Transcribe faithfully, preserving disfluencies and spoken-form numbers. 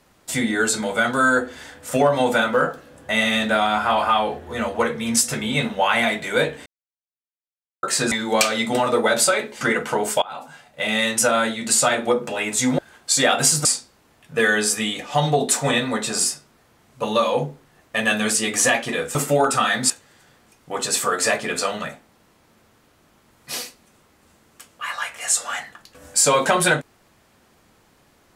few years in Movember for Movember, and uh, how, how, you know, what it means to me and why I do it. Is you, uh, you go onto their website, create a profile, and uh, you decide what blades you want. So yeah, this is the, there's the Humble Twin, which is below, and then there's the Executive, the four times, which is for executives only. I like this one. So it comes in a